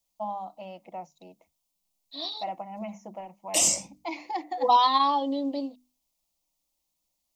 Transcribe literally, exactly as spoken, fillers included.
O eh, CrossFit, para ponerme súper fuerte. ¡Wow! No inventes.